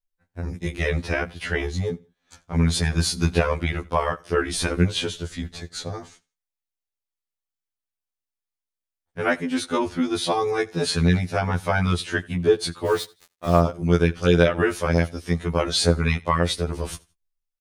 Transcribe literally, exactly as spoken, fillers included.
And again, tab to transient. I'm going to say this is the downbeat of bar thirty-seven. It's just a few ticks off. And I can just go through the song like this. And anytime I find those tricky bits, of course, uh, where they play that riff, I have to think about a seven eight bar instead of a